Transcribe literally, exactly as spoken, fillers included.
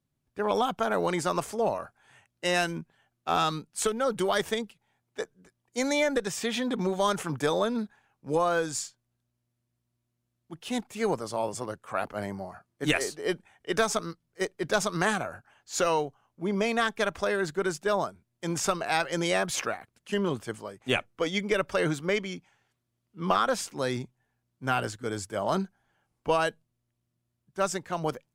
They're a lot better when he's on the floor. And um, so, no, do I think that in the end, the decision to move on from Dillon was, we can't deal with this, all this other crap anymore. It, yes. It, it, it, doesn't, it, it doesn't matter. So we may not get a player as good as Dillon in some ab, in the abstract, cumulatively. Yeah. But you can get a player who's maybe modestly not as good as Dillon, but doesn't come with